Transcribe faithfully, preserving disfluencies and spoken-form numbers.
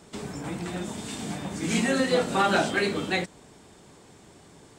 Middle is a father. Very good. Next.